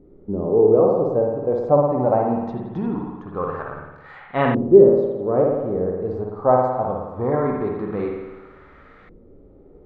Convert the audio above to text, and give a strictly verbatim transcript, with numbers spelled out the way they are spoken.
No, or we also sense that there's something that I need to do to go to heaven. And this right here is the crux of a very big debate